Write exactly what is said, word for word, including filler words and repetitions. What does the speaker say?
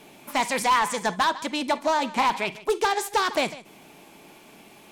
Professor's ass is about to be deployed, Patrick. We gotta stop it!